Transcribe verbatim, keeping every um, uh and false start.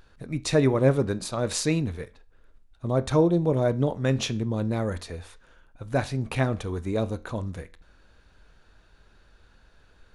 Let me tell you what evidence I have seen of it. And I told him what I had not mentioned in my narrative, of that encounter with the other convict.